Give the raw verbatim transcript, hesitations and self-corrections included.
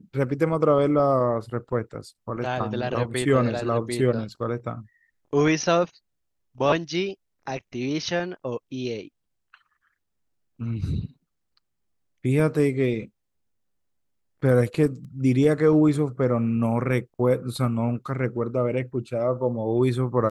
Repíteme otra vez las respuestas. ¿Cuáles Dale, te están? la Las repito, te opciones, la las repito. opciones, ¿cuáles están? Ubisoft, Bungie, Activision o E A. Mm, Fíjate que, pero es que diría que Ubisoft, pero no recuerdo, o sea, nunca recuerdo haber escuchado como Ubisoft por